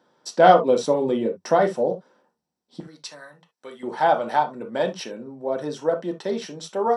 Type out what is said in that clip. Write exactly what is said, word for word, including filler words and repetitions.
It's doubtless only a trifle, he returned, but you haven't happened to mention what his reputation's to